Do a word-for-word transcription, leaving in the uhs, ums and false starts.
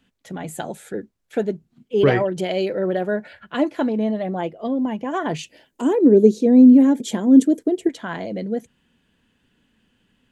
to myself for, for the eight right. hour day or whatever. I'm coming in and I'm like, oh my gosh, I'm really hearing you have a challenge with wintertime and with